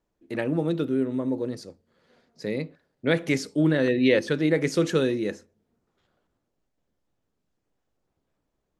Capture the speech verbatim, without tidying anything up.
En algún momento tuvieron un mambo con eso. ¿Sí? No es que es una de diez, yo te diría que es ocho de diez.